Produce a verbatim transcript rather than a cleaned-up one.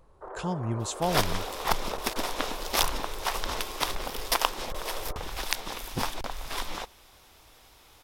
Come, you must follow me.